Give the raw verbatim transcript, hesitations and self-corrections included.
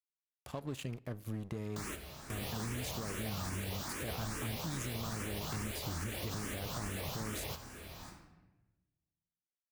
publishing every day, and at least right now, you know, I'm, I'm easing my way into getting back on the horse.